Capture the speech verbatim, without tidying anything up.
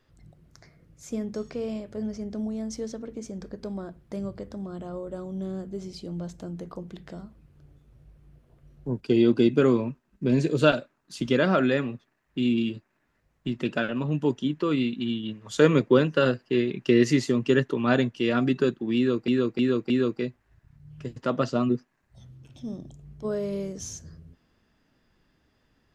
Siento que, pues me siento muy ansiosa porque siento que toma, tengo que tomar ahora una decisión bastante complicada. Ok, ok, pero, ven, o sea, si quieres hablemos y, y te calmas un poquito y, y, no sé, me cuentas qué, qué decisión quieres tomar, en qué ámbito de tu vida, o qué, o qué, o qué, o qué, qué está pasando. Pues